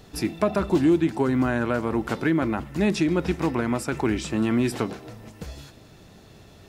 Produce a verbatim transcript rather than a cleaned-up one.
Pa tako ljudi kojima je leva ruka primarna neće imati problema sa korišćenjem istog.